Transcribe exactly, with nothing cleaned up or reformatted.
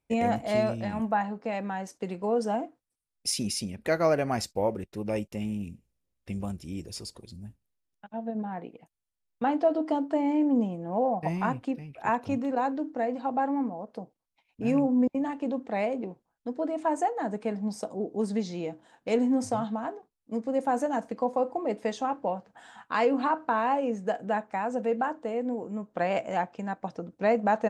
É, Tendo é, é que. um bairro que é mais perigoso, é? Sim, sim, é porque a galera é mais pobre e tudo, aí tem, tem bandido, essas coisas, né? Ave Maria. Mas em todo canto tem, menino. Ó, Tem, aqui, tem, de todo aqui de canto. lado do prédio roubaram uma moto. E É, o menino aqui do prédio não podia fazer nada, que eles não são, o- os vigia. Eles não são uhum, armados, não podia fazer nada. Ficou foi com medo, fechou a porta. Aí o rapaz da, da casa veio bater no, no pré, aqui na porta do prédio, bater